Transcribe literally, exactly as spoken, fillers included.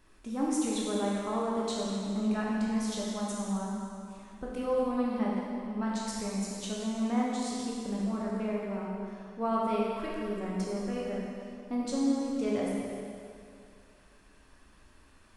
The youngsters were like all other children and got into mischief once in a while, but the old woman had much experience with children and managed to keep them in order very well, while they quickly learned to obey her, and generally did as they